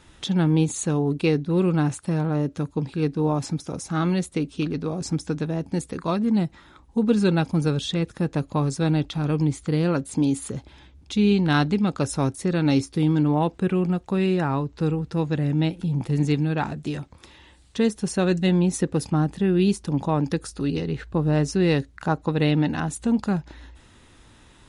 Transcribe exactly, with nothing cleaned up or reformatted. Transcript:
Čana misa u G-duru nastajala je tokom hiljadu osamsto osamnaeste i hiljadu osamsto devetnaeste. godine, ubrzo nakon završetka takozvane čarobni strelac mise, čiji nadimak asocira na istoimenu operu na kojoj je autor u to vreme intenzivno radio. Često se ove dve mise posmatraju u istom kontekstu jer ih povezuje kako vreme nastanka,